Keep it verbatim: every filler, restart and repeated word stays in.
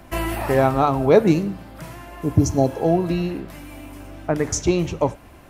Kaya nga ang wedding, it is not only an exchange of